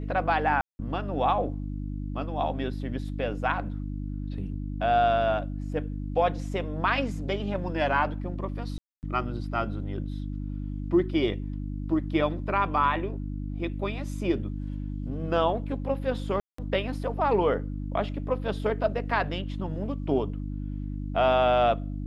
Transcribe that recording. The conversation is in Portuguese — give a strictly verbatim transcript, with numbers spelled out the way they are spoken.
trabalhar manual, manual mesmo, serviço pesado, sim. Uh, você pode ser mais bem remunerado que um professor lá nos Estados Unidos. Por quê? Porque é um trabalho reconhecido. Não que o professor não tenha seu valor. Eu acho que o professor está decadente no mundo todo. Uh,